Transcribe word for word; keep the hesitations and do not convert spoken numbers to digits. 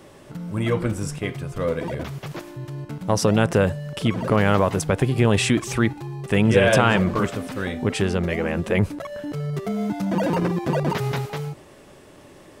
When he opens his cape to throw it at you. Also, not to keep going on about this, but I think you can only shoot three things yeah, at a time. A burst of three. Which is a Mega Man thing.